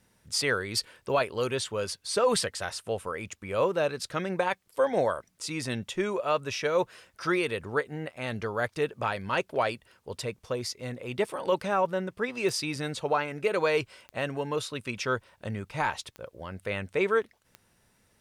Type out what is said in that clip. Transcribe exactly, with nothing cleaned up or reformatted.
series. The White Lotus was so successful for H B O that it's coming back for more. Season two of the show, created, written, and directed by Mike White, will take place in a different locale than the previous season's Hawaiian Getaway and will mostly feature a new cast. But one fan favorite